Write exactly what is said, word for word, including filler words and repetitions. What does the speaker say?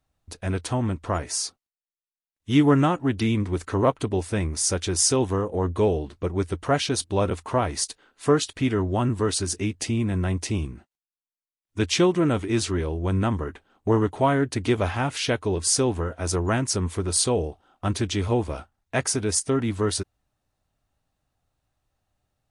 and atonement price. Ye were not redeemed with corruptible things such as silver or gold but with the precious blood of Christ, First Peter one verses eighteen and nineteen. The children of Israel when numbered, were required to give a half shekel of silver as a ransom for the soul, unto Jehovah, Exodus thirty verses